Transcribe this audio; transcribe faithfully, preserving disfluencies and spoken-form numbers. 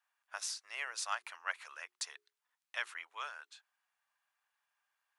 As near as I can recollect it, every word.